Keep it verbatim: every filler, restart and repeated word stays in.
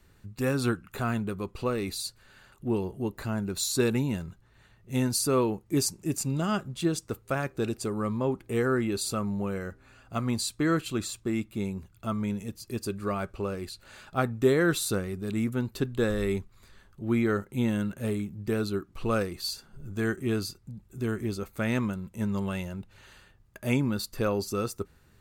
desert kind of a place will will kind of set in. And so it's it's not just the fact that it's a remote area somewhere. I mean, spiritually speaking, I mean, it's it's a dry place. I dare say that even today we are in a desert place. There is there is a famine in the land. Amos tells us, the